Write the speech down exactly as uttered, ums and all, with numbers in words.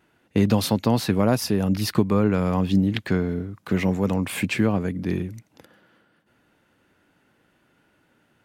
Et dans cent ans, c'est, voilà, c'est un disco ball, un vinyle que, que j'envoie dans le futur avec des...